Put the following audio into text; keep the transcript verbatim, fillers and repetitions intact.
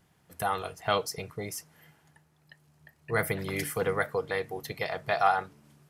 of downloads helps increase revenue for the record label to get a better and